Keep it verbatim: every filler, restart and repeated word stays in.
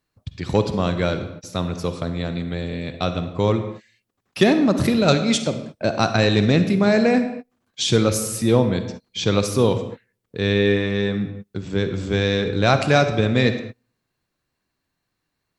פתיחות מעגל, סתם לצורך העניין עם אדם קול, כן מתחיל להרגיש את האלמנטים האלה של הסיומת, של הסוף, ולאט לאט באמת,